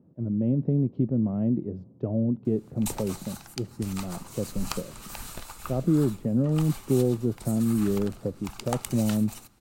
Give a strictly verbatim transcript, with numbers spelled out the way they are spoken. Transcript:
And the main thing to keep in mind is don't get complacent if you're not catching fish. Crappie are generally in schools this time of year, so if you catch one,